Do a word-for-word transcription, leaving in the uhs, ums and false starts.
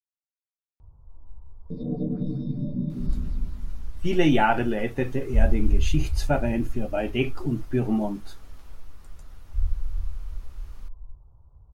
Viele Jahre leitete er den Geschichtsverein für Waldeck und Pyrmont.